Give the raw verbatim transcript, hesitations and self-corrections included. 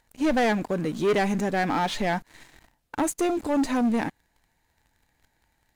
Hier war ja im Grunde jeder hinter deinem Arsch her. Aus dem Grund haben wir